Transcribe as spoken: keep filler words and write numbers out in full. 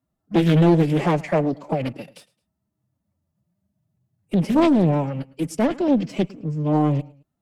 but you know that you have traveled quite a bit. Continuing on, it's not going to take long